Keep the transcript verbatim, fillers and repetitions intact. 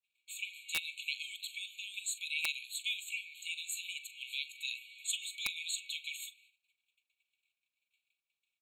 Framtidens elitmålvakter som spelar som tycker